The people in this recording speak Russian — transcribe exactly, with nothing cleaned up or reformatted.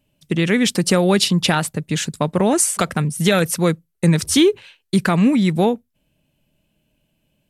в перерыве, что тебе очень часто пишут вопрос, как там сделать свой эн эф ти и кому его